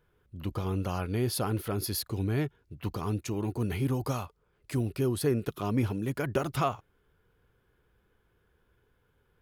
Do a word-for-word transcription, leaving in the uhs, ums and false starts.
دکاندار نے San Francisco میں دکان چوروں کو نہیں روکا کیونکہ اسے انتقامی حملے کا ڈر تھا۔